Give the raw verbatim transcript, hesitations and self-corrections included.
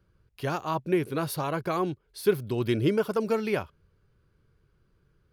کیا آپ نے اتنا سارا کام صرف دو دن ہی میں ختم کر لیا؟